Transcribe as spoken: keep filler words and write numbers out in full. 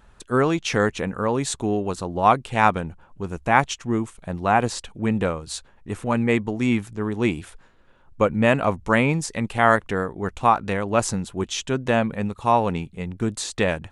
The early church and early school was a log cabin with a thatched roof and latticed windows, if one may believe the relief. But men of brains and character were taught there lessons which stood them in the colony in good stead.